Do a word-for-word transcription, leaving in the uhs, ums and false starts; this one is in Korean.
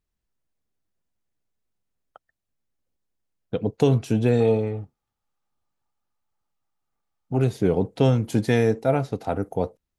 어떤 주제, 모르겠어요. 어떤 주제에 따라서 다를 것 같아요.